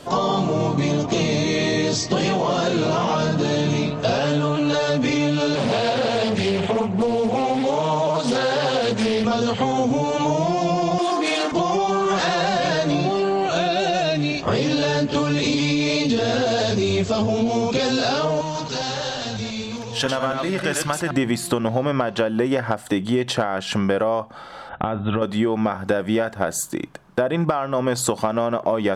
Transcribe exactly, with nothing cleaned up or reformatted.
قاموا بالقسط والعدل آلنا بالهادي حبهم زادي مدحهم بالقرآن علة الإيجاد فهم كالأوتاد. شنونده قسمت دویست و نه مجله هفتگی چشم به راه از رادیو مهدویت هستید. در این برنامه سخنان آیت